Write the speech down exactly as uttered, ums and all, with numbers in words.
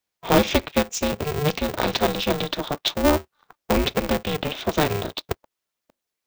Häufig wird sie in mittelalterlicher Literatur und in der Bibel verwendet.